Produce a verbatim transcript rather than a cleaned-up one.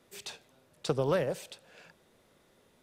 to the left,